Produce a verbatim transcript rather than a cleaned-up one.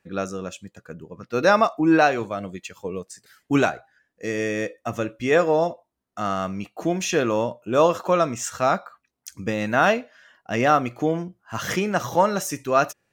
גלאזר להשמיט את הכדור, אבל אתה יודע מה? אולי יובנוביץ' יכול להוציא, אולי. אבל פיירו, המיקום שלו, לאורך כל המשחק, בעיניי, היה המיקום הכי נכון לסיטואציה